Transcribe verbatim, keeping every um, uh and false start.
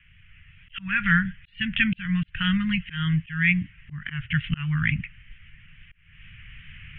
However, symptoms are most commonly found during or after flowering.